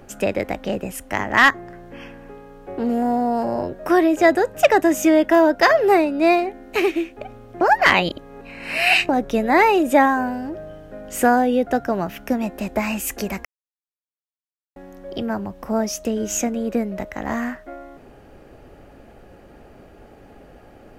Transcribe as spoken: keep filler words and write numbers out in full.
してるだけですから。もう、これじゃどっちが年上かわかんないね。そうないわけないじゃん。そういうとこも含めて大好きだから。今もこうして一緒にいるんだから。